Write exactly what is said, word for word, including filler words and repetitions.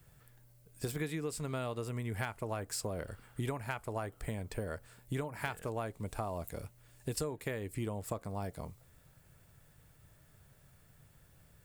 Just because you listen to metal doesn't mean you have to like Slayer. You don't have to like Pantera. You don't have yeah. to like Metallica. It's okay if you don't fucking like them.